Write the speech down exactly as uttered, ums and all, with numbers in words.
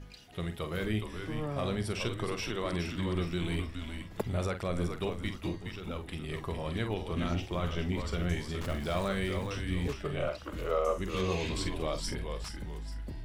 To mi to verí, ale my sa všetko rozširovanie vždy urobili na základe dopytu požiadavky niekoho. Nebol to náš tlak, že my chceme ísť niekam ďalej, vždy to nejak vyplynulo do situácie.